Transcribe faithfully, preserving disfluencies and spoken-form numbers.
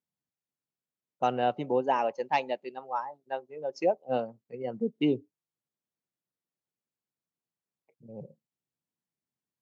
Còn, ờ, phim Bố Già của Trấn Thành là từ năm ngoái, năm tiếng năm trước, ờ, cái nhầm tên phim. Ừm.